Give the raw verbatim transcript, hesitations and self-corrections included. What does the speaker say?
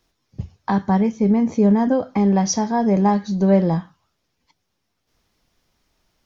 Aparece mencionado en la saga de Laxdœla.